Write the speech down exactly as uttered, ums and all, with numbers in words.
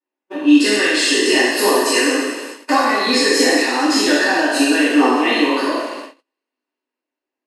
以这类事件做了结论。告别仪式现场，记者看到几位老年游客。